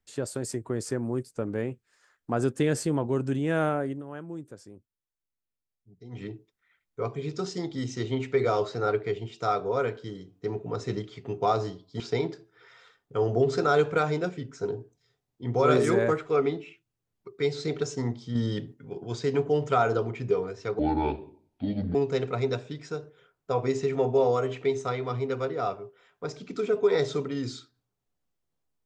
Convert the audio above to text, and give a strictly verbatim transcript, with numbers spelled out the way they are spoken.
de ações sem conhecer muito também. Mas eu tenho, assim, uma gordurinha e não é muita, assim. Entendi. Eu acredito, assim, que se a gente pegar o cenário que a gente está agora, que temos uma Selic com quase quinze por cento, é um bom cenário para a renda fixa, né? Embora pois eu, é. particularmente, penso sempre assim, que você ir no contrário da multidão, né? Se agora todo mundo está indo para renda fixa, talvez seja uma boa hora de pensar em uma renda variável. Mas o que, que tu já conhece sobre isso?